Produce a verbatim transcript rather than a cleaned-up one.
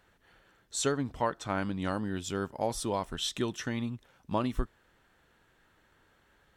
Serving part-time in the Army Reserve also offers skill training, money for